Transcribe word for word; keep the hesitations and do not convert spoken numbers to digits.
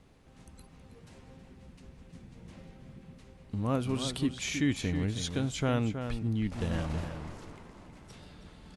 Might as well just keep shooting. We're just going to try and pin you down.